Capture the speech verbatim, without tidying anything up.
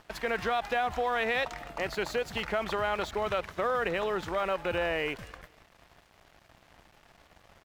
It's going to drop down for a hit, and Sositsky comes around to score the third Hillers run of the day.